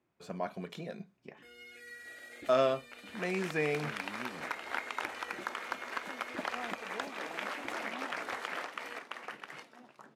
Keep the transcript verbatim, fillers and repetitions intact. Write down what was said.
So Michael McKean. Yeah. Amazing.